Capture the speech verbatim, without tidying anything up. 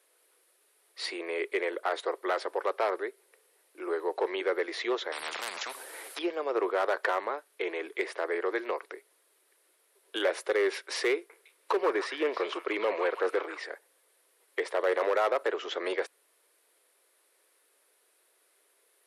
cine en el Astor Plaza por la tarde, luego comida deliciosa en el rancho y en la madrugada cama en el Estadero del Norte. Las tres C, como decían con su prima muertas de risa. Estaba enamorada, pero sus amigas